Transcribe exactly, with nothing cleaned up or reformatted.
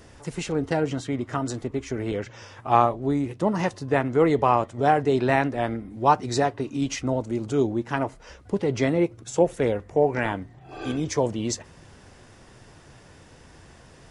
Artificial intelligence really comes into picture here. Uh, we don't have to then worry about where they land and what exactly each node will do. We kind of put a generic software program in each of these.